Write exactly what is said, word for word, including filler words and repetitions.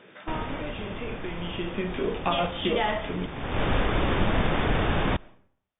Maybe she takes the initiative to ask you to meet.